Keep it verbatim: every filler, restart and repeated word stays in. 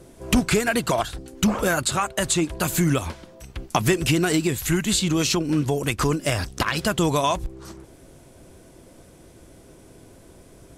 Du kender det godt. Du er træt af ting, der fylder. Og hvem kender ikke flyttesituationen, hvor det kun er dig, der dukker op?